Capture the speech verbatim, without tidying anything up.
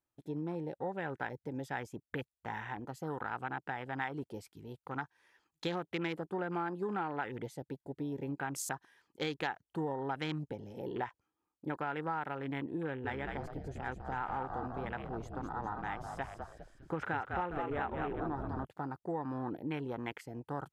meille ovelta, ettemme saisi pettää häntä seuraavana päivänä eli keskiviikkona. Kehotti meitä tulemaan junalla yhdessä pikkupiirin kanssa, eikä tuolla vempeleellä, joka oli vaarallinen yöllä ja käski pysäyttää auton vielä puiston alamäessä, koska palvelija oli unohtanut panna kuomuun neljänneksen torttua.